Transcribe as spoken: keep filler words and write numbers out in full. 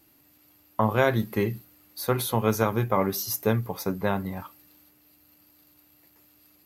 En réalité, seuls sont réservés par le système pour cette dernière.